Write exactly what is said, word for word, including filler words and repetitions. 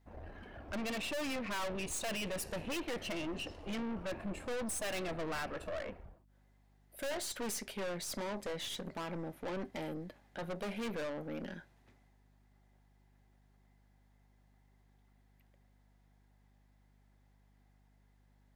I'm going to show you how we study this behavior change in the controlled setting of a laboratory. First, we secure a small dish to the bottom of one end of a behavioral arena.